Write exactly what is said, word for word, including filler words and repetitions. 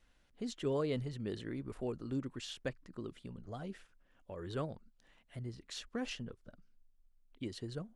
His joy and his misery before the ludicrous spectacle of human life are his own, and his expression of them is his own.